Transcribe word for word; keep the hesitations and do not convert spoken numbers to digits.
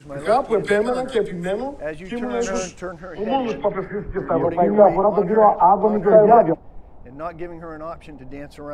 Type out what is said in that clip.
που επέμενα και επιμένω και ήμουν ο μόνος που απευθύνθηκε στα ευρωπαϊκά. Αφορά τον κύριο Άδωνη Γεωργιάδη.